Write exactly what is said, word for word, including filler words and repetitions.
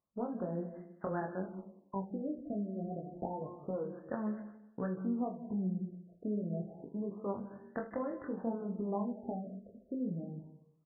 One day, however, as he was coming out of sight of Jerry Stone, where he had been stealing a whistle, the boy to whom it belonged came to see him.